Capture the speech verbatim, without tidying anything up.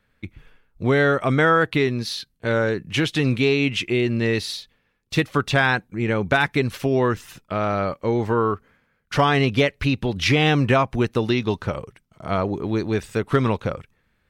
where Americans uh, just engage in this tit for tat, you know, back and forth uh, over trying to get people jammed up with the legal code, uh, with, with the criminal code.